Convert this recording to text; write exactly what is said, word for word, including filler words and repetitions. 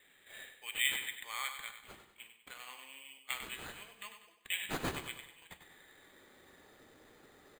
ou dígito de placa, então às vezes não, não compensa.